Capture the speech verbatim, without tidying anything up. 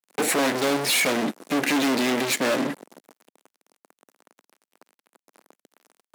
for Lewisham, including the Englishman.